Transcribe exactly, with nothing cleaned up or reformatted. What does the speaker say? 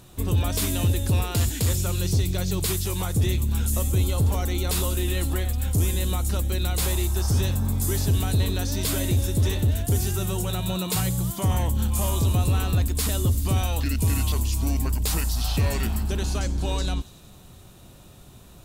Put my scene on decline. Yes, I'm the shit, got your bitch on my dick. Up in your party, I'm loaded and ripped. Lean in my cup and I'm ready to sip. Rich in my name, now she's ready to dip. Bitches love it when I'm on the microphone. Hoes on my line like a telephone. Get it, get it, chop the screw, make a text and shout it. They're the sight porn, I'm